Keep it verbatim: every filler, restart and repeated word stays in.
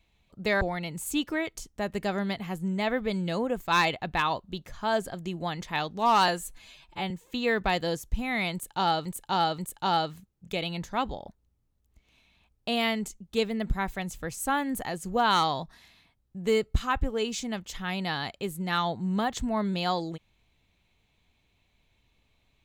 They're born in secret that the government has never been notified about because of the one-child laws and fear by those parents of, of, of getting in trouble. And given the preference for sons as well, the population of China is now much more male.